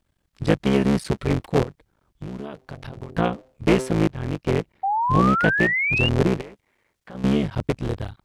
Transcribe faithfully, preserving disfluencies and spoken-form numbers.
ᱡᱟᱹᱛᱤᱭᱟᱹᱨᱤ supreme court ᱢᱩᱨᱟᱜ ᱠᱟᱛᱷᱟ ᱜᱚᱴᱟ ᱵᱮᱥᱟᱝᱵᱤᱫᱷᱟᱱᱤᱠ ᱮ ᱢᱚᱱᱮ ᱠᱟᱛᱮᱫ ᱡᱟᱱᱩᱣᱟᱨᱤ ᱨᱮ ᱠᱟᱹᱢᱤᱭ ᱦᱟᱹᱯᱤᱫ ᱞᱮᱫᱟ।